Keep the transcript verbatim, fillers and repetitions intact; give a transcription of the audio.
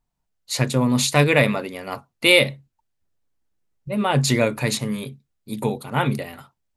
社長の下ぐらいまでにはなって、で、まあ違う会社に行こうかな、みたいな。